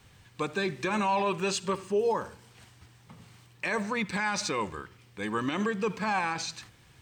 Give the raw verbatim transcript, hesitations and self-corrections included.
But they've done all of this before. Every Passover, they remembered the past,